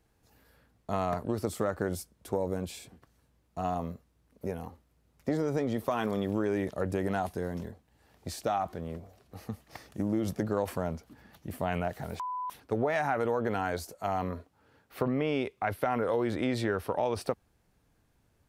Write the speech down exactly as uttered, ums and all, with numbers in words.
Uh, Ruthless Records, twelve inch. Um, you know, these are the things you find when you really are digging out there and you you stop and you you lose the girlfriend. You find that kind of shit. The way I have it organized, um, for me, I found it always easier for all the stuff.